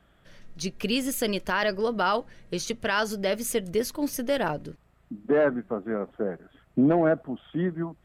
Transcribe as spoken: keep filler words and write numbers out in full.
De crise sanitária global, este prazo deve ser desconsiderado. Deve fazer as férias. Não é possível